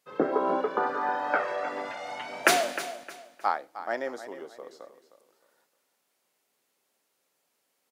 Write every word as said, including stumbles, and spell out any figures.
Hi, my name is Julio Sosa.